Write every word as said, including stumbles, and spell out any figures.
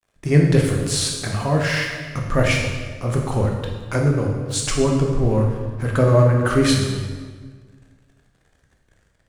The indifference and harsh oppression of the court and the nobles toward the poor had gone on increasingly.